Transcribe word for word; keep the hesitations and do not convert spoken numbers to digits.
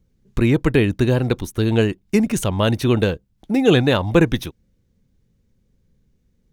പ്രിയപ്പെട്ട എഴുത്തുകാരന്റെ പുസ്തകങ്ങൾ എനിക്ക് സമ്മാനിച്ചുകൊണ്ട് നിങ്ങൾ എന്നെ അമ്പരപ്പിച്ചു.